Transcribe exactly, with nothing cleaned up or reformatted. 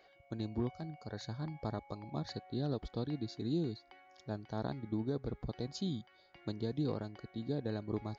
menimbulkan keresahan para penggemar setia love story di Sirius lantaran diduga berpotensi menjadi orang ketiga dalam rumah